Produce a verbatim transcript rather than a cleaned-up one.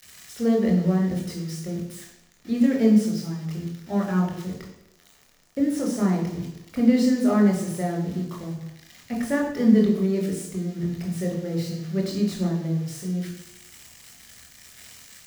live in one of two states, either in society or out of it. In society, conditions are necessarily equal, except in the degree of esteem and consideration which each one may receive.